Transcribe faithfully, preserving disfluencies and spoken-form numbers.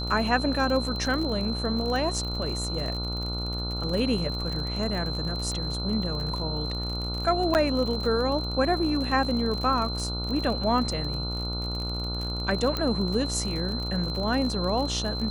I haven't got over trembling from the last place yet." A lady had put her head out of an upstairs window and called, "Go away, little girl. Whatever you have in your box, we don't want any." I don't know who lives here, and the blinds are all shut and